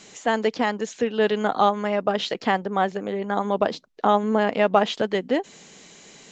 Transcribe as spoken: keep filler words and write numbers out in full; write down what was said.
Sen de kendi sırlarını almaya başla, kendi malzemelerini alma baş, almaya başla dedi.